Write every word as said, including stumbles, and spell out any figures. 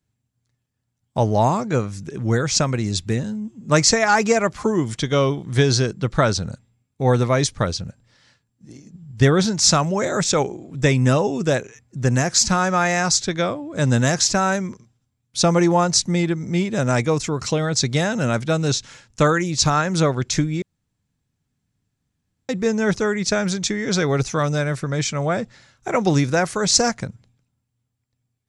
a log of where somebody has been? Like, say I get approved to go visit the president or the vice president. There isn't somewhere, so they know that the next time I ask to go and the next time somebody wants me to meet and I go through a clearance again, and I've done this thirty times over two years. I'd been there thirty times in two years, they would have thrown that information away. I don't believe that for a second.